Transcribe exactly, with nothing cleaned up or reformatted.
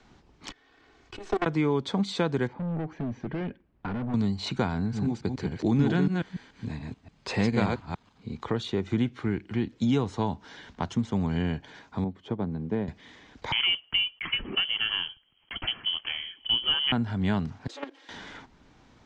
키스 라디오 청취자들의 선곡 센스를 알아보는 시간, 선곡 배틀. 오늘은 네, 제가 이 크러쉬의 뷰티풀을 이어서 맞춤송을 한번 붙여봤는데, 하면